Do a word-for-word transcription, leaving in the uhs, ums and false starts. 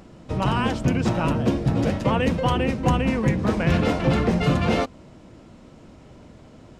Flies through the sky, that funny, funny, funny reefer man.